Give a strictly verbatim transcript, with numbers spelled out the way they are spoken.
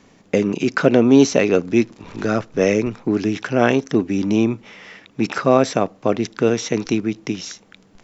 an economist at a big Gulf bank who declined to be named because of political sensitivities